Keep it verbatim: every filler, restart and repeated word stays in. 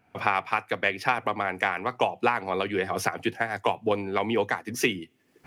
สภาพัฒน์กับแบงก์ชาติประมาณการว่ากรอบล่างของเราอยู่แถว สามจุดห้า กรอบบนเรามีโอกาสถึงสี่